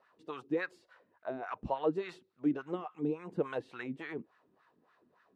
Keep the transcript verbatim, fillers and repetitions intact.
those dates. Uh, apologies, we did not mean to mislead you.